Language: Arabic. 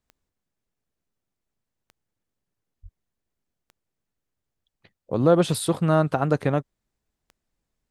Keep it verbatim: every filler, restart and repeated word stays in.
والله يا باشا السخنة انت عندك هناك